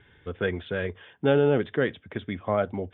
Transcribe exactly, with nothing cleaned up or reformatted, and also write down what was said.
the thing saying, no, no, no, it's great. It's because we've hired more